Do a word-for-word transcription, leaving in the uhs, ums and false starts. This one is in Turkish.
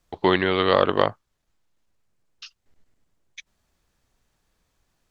Çok oynuyordu galiba.